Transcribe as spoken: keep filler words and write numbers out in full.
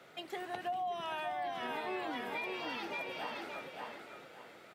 To the door!